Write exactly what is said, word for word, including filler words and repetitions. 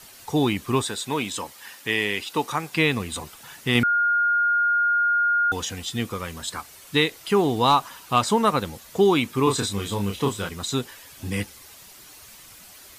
行為プロセスの依存、えー、人関係の依存と、えー初日に伺いました。で、今日はあその中でも行為プロセスの依存の一つでありますネッ